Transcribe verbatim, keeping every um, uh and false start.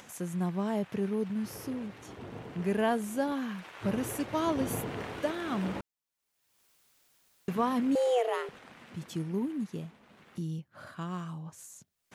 сознавая природную суть. Гроза просыпалась там. Два мира — Пятилунье и хаос.